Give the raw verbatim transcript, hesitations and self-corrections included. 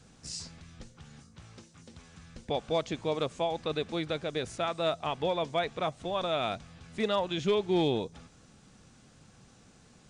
Popote cobra falta depois da cabeçada, a bola vai para fora. Final de jogo.